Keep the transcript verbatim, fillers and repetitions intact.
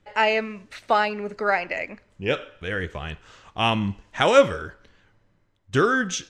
I am fine with grinding. Yep, very fine. Um, however, Dirge